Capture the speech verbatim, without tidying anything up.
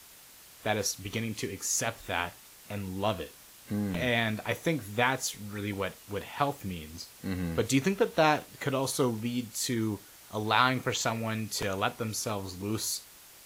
that is beginning to accept that and love it. Mm. And I think that's really what, what health means. Mm-hmm. But do you think that that could also lead to allowing for someone to let themselves loose